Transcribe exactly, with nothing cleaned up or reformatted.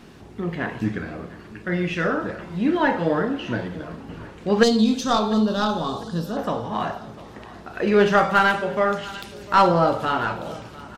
Okay. You can have it. Are you sure? Yeah. You like orange? No, you can have it. Well, then you try one that I want, because that's a lot. Uh, you want to try pineapple first? I love pineapple.